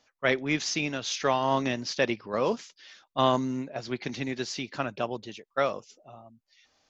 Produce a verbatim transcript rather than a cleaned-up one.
right? We've seen a strong and steady growth um, as we continue to see kind of double digit growth. Um,